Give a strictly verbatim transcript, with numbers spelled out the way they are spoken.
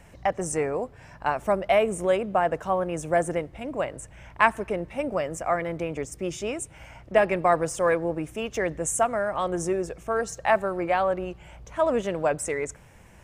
at the zoo uh, from eggs laid by the colony's resident penguins. African penguins are an endangered species. Doug and Barbara's story will be featured this summer on the zoo's first ever reality television web series.